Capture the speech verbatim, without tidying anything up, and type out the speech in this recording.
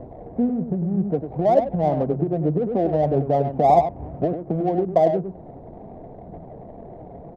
seemed to use the sledgehammer to get into this Orlando gun shop was thwarted by the